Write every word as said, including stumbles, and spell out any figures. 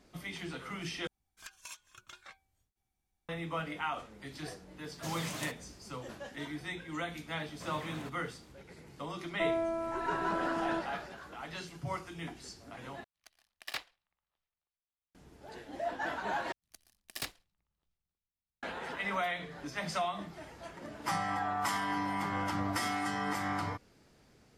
features a cruise ship. Anybody out. It's just this coincidence. So if you think you recognize yourself in the verse, don't look at me. I, I, I just report the news. I don't. Anyway, this next song.